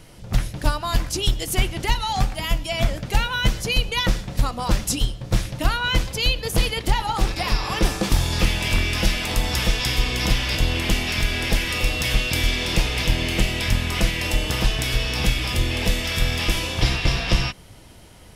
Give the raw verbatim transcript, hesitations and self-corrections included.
Come on, team, let's take the devil down, yeah. Come on, team, now. Come on, team. Come on, team, let's take the devil down.